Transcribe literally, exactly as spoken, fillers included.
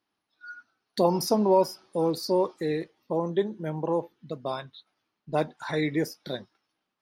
Thompson was also a founding member of the band That Hideous Strength.